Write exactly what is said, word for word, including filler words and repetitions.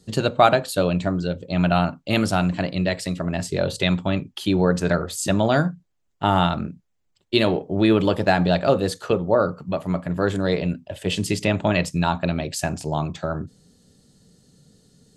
to the product. So in terms of Amazon, Amazon kind of indexing from an S E O standpoint, keywords that are similar, um, you know, we would look at that and be like, oh, this could work. But from a conversion rate and efficiency standpoint, it's not going to make sense long-term